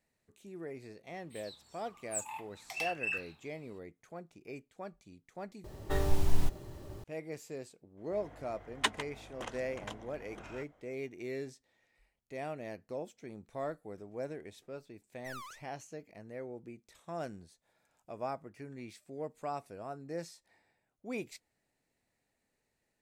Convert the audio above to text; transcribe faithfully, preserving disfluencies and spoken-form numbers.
Key Races and Bets podcast for Saturday, January twenty-eighth, twenty twenty. Pegasus World Cup Invitational Day, and what a great day it is down at Gulfstream Park, where the weather is supposed to be fantastic, and there will be tons of opportunities for profit on this week's